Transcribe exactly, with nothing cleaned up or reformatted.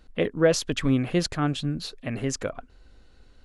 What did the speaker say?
It rests between his conscience and his God.